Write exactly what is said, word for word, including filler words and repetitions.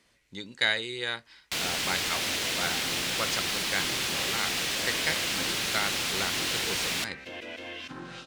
những cái uh, bài học và quan trọng hơn cả đó là cái cách mà chúng ta làm cái cuộc sống này.